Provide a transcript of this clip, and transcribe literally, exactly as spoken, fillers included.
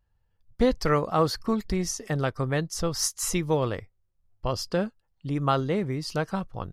Petro aŭskultis en la komenco scivole, poste li mallevis la kapon.